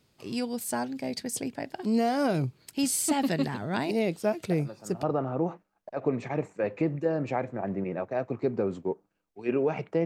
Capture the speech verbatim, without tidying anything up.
your son go to a sleepover? No. He's seven now, right? Yeah, exactly. النهارده انا هروح اكل مش عارف كبده مش عارف من عند مين او اكل كبده وسجق وواحد تاني